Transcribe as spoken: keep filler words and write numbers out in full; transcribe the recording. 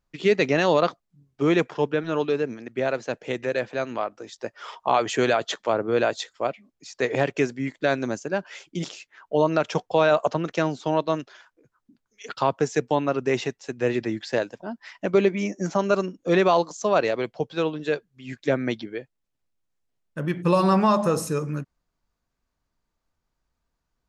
Türkiye'de genel olarak böyle problemler oluyor değil mi? Hani bir ara mesela P D R falan vardı işte. Abi şöyle açık var, böyle açık var. İşte herkes bir yüklendi mesela. İlk olanlar çok kolay atanırken sonradan K P S S puanları dehşet derecede yükseldi falan. Yani böyle bir insanların öyle bir algısı var ya, böyle popüler olunca bir yüklenme gibi. Ya bir planlama hatası.